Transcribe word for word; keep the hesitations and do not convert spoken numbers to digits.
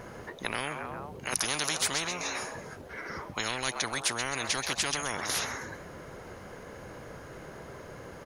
You know, at the end of each meeting, we all like to reach around and jerk each other off.